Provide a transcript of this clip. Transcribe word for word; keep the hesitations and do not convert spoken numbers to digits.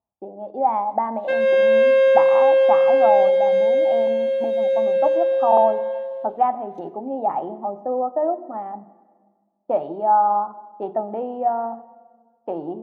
Chị nghĩ là ba mẹ em cũng đã trải rồi và muốn em đi theo một con đường tốt nhất thôi. Thực ra thì chị cũng như vậy. Hồi xưa cái lúc mà chị, ờ, chị từng đi, ơ chị